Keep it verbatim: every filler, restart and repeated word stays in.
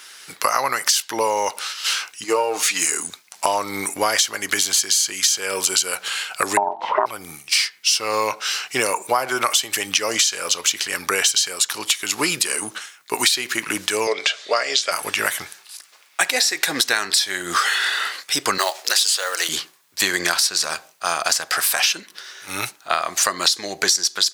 But I want to explore your view on why so many businesses see sales as a, a real challenge. So, you know, why do they not seem to enjoy sales or particularly embrace the sales culture? Because we do, but we see people who don't. Why is that? What do you reckon? I guess it comes down to people not necessarily viewing us as a uh, as a profession. Mm. Um, from a small business perspective,